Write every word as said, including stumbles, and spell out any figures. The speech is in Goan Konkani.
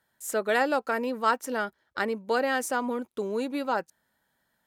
सगळ्या लोकांनी वाचलां आनी बरें आसा म्हूण तुवूय बी वाच.